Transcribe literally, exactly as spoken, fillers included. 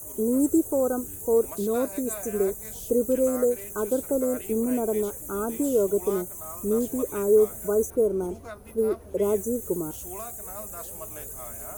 നീതി forum four north ഈസ്റ്റിന്റെ ത്രിപുരയിലെ അഗർത്തലയിൽ ഇന്ന് നടന്ന ആദ്യ യോഗത്തിന് നീതി ആയോഗ് വൈസ് ചെയർമാൻ ശ്രീ രാജീവ് കുമാർ